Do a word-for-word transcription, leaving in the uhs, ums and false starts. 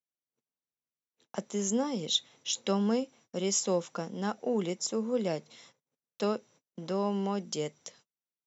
А ты знаешь, что мы рисовка на улицу гулять то домодед